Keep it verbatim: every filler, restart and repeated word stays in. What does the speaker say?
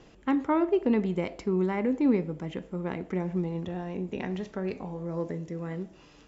I'm probably gonna be that too like I don't think we have a budget for like production manager or anything I'm just probably all rolled into one